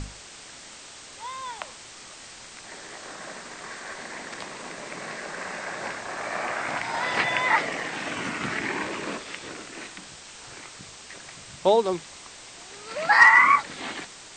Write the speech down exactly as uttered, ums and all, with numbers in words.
Hold them.